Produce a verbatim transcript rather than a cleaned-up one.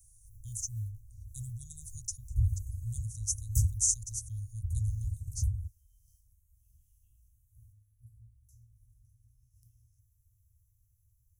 After all, in a woman of her temperament, none of these things could satisfy her inner longings.